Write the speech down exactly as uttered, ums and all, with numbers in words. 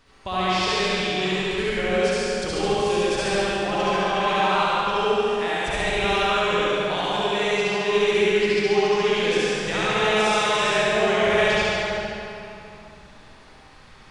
By shaking with triggers towards the turn, watching my apple and taking over on the little lead towards Regis. Down the outside, there for a catch.